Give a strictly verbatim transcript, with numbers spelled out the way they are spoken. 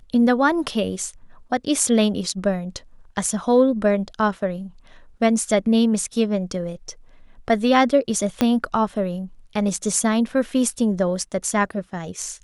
In the one case, what is slain is burnt, as a whole burnt offering, whence that name is given to it. But the other is a thank offering, and is designed for feasting those that sacrifice.